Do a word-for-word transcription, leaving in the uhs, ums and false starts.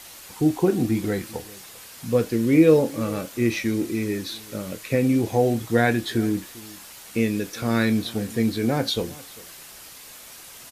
who couldn't be grateful? But the real uh, issue is, uh, can you hold gratitude in the times when things are not so